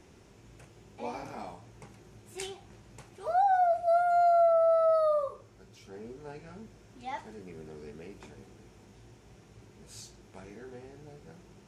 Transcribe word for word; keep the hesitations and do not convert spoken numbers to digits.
Wow. See? Woo woo! A train Lego? Yep. I didn't even know they made train Legos. A Spider-Man Lego?